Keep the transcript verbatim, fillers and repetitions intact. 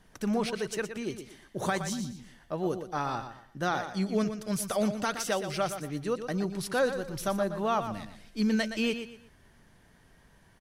Ты можешь это терпеть, уходи. Вот, а, да, и он, он, он, он так себя ужасно ведет, они упускают в этом самое главное. Именно эти...